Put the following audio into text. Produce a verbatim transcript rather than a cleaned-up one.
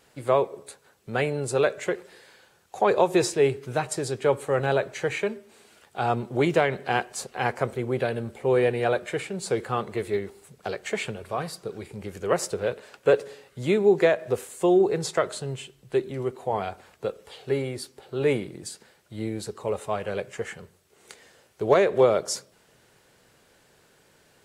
volt mains electric. Quite obviously, that is a job for an electrician. Um, we don't, at our company, we don't employ any electricians, so we can't give you electrician advice, but we can give you the rest of it. But you will get the full instructions that you require, but please, please use a qualified electrician. The way it works,